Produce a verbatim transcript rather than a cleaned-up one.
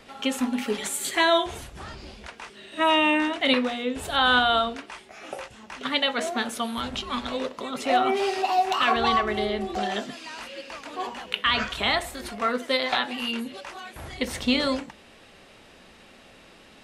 Get something for yourself. Uh, anyways, um, I never spent so much on a lip gloss, y'all. I really never did, but I guess it's worth it. I mean, it's cute.